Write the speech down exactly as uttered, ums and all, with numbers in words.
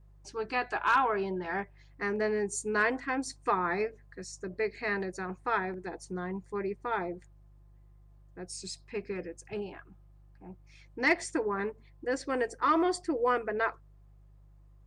So we get the hour in there, and then it's nine times five, because the big hand is on five, that's nine forty-five. Let's just pick it, it's A M Okay. Next one, this one it's almost to one, but not